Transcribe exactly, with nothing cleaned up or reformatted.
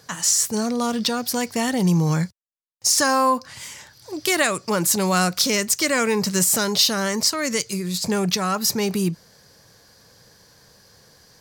Yes, not a lot of jobs like that anymore. So, get out once in a while, kids. Get out into the sunshine. Sorry that there's no jobs. Maybe